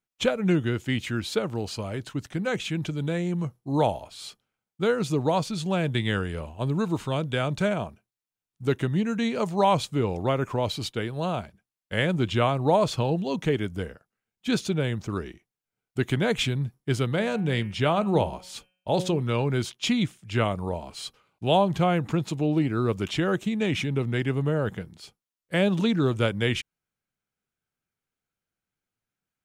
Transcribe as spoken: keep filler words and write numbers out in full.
Chattanooga features several sites with connection to the name Ross. There's the Ross's Landing area on the riverfront downtown, the community of Rossville right across the state line, and the John Ross home located there, just to name three. The connection is a man named John Ross, also known as Chief John Ross, longtime principal leader of the Cherokee Nation of Native Americans, and leader of that nation